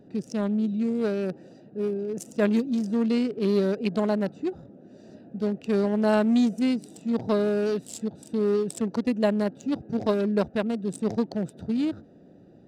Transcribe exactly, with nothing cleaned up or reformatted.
que c'est un milieu, heu heu, c'est un lieu isolé et heu et dans la nature. Donc heu, on a misé sur, heu, sur ce sur le côté de la nature pour, heu, leur permettre de se reconstruire